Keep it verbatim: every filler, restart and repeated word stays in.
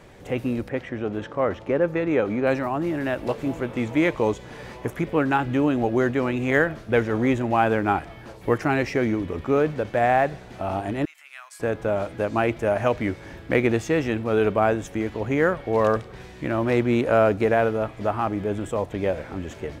taking you pictures of these cars. Get a video. You guys are on the internet looking for these vehicles. If people are not doing what we're doing here, there's a reason why they're not. We're trying to show you the good, the bad, uh, and anything else that, uh, that might uh, help you make a decision whether to buy this vehicle here or, you know, maybe uh, get out of the, the hobby business altogether. I'm just kidding.